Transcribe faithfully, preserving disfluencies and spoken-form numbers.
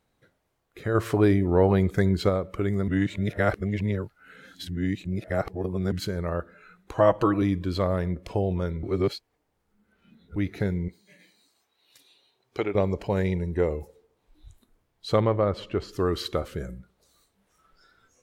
carefully rolling things up, putting them in our properly designed Pullman with us. We can put it on the plane and go. Some of us just throw stuff in.